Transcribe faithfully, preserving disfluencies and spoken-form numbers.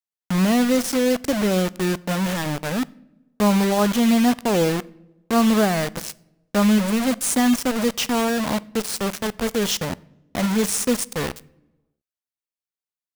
Nervous ability from hunger, from lodging in a hole, from rags, from a vivid sense of the charm of his social position and his sisters.